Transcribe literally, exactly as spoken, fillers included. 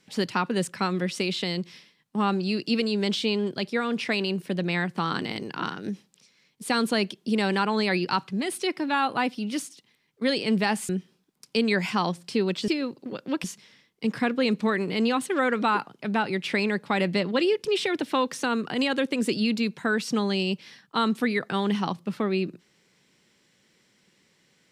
to the top of this conversation, um, you even you mentioned like your own training for the marathon, and um, it sounds like, you know, not only are you optimistic about life, you just really invest in your health too, which is too, what's incredibly important. And you also wrote about about your trainer quite a bit. What do you can you share with the folks? Um, any other things that you do personally um, for your own health before we?